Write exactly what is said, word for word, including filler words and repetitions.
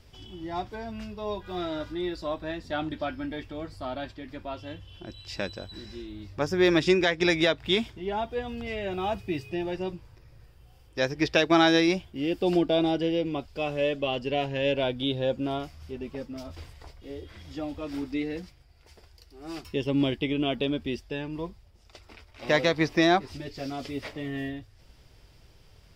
यहाँ पे हम तो अपनी शॉप है श्याम डिपार्टमेंटल स्टोर, सारा स्टेट के पास है। अच्छा अच्छा जी। बस ये मशीन क्या की लगी आपकी? यहाँ पे हम ये अनाज पीसते हैं भाई साहब। जैसे किस टाइप का अनाज है ये? ये तो मोटा अनाज है, मक्का है, बाजरा है, रागी है अपना। ये देखिए अपना ये जौ का गूदी है। ये सब मल्टीग्रेन आटे में पीसते हैं हम लोग। क्या क्या पीसते हैं आप? इसमें चना पीसते हैं,